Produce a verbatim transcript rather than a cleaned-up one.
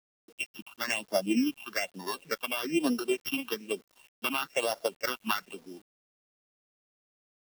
ያናውቃል የሚል ስጋት ነው። በተለያዩ መንገዶችን ገንዘብ በማሰባሰብ ጥረት ማድረጉ